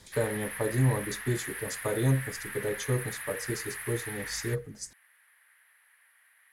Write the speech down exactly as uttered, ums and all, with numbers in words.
Считаем необходимым обеспечивать транспарентность и подотчетность в процессе использования всех предоставляемых